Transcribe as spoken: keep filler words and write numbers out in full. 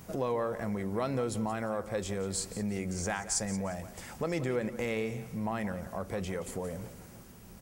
lower, and we run those minor arpeggios in the exact same way. Let me do an A minor arpeggio for you.